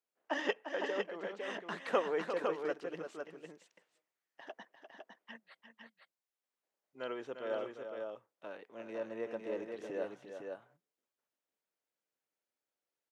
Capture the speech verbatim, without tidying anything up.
Acabo de echar las flatulencias. No lo hubiese pegado, no lo hubiese pegado. Ay, bueno, media cantidad de electricidad.